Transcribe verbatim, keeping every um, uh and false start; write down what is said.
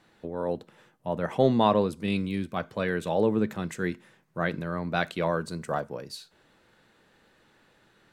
world, while their home model is being used by players all over the country, right in their own backyards and driveways.